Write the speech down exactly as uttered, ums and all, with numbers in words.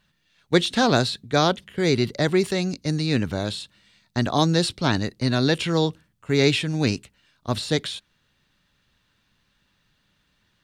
which tell us God created everything in the universe and on this planet in a literal creation week of six